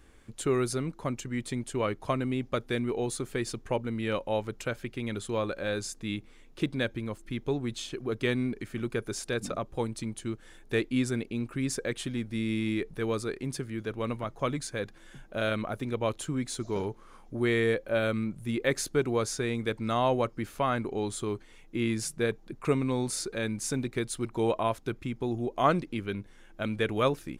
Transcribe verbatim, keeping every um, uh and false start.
tourism contributing to our economy, but then we also face a problem here of a trafficking and as well as the kidnapping of people, which again, if you look at the stats, are pointing to there is an increase. Actually, the there was an interview that one of my colleagues had, um, I think about two weeks ago, where um, the expert was saying that now what we find also is that criminals and syndicates would go after people who aren't even um, that wealthy.